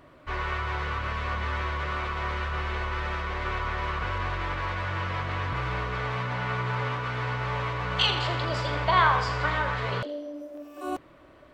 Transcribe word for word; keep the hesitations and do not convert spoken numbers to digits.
Introducing Bowser Foundry.